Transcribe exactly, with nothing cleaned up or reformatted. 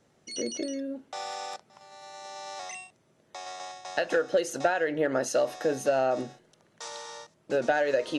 Here we go. I have to replace the battery in here myself because um, the battery that keeps